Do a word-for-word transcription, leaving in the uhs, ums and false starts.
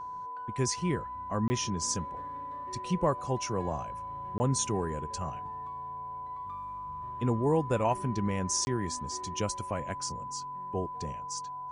Because here, our mission is simple: to keep our culture alive, one story at a time. In a world that often demands seriousness to justify excellence, Bolt danced.